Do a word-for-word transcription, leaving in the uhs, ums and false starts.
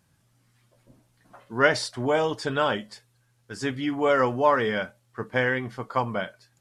Rest well tonight, as if you were a warrior preparing for combat.